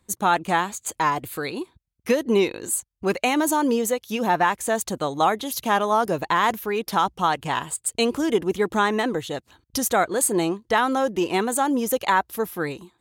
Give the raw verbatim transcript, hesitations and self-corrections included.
Podcasts ad-free? Good news. With Amazon Music, you have access to the largest catalog of ad-free top podcasts included with your Prime membership. To start listening, download the Amazon Music app for free